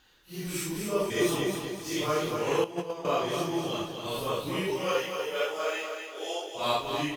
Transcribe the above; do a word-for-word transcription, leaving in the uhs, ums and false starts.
কিন্তু সুখী হবে যে হয়তো বড় কোনো বা বেশি কোনো অথবা দুই কোনো ব্যবহারে ও বা